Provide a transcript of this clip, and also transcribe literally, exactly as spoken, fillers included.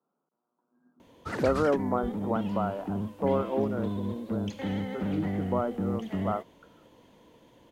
Several months went by as store owners in England refused to buy Jerome's clock.